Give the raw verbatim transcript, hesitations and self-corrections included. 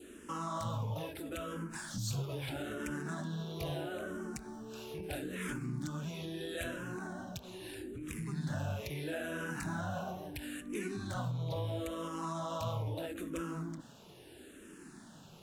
الله أكبر سبحان الله الحمد لله لا إله إلا الله أكبر.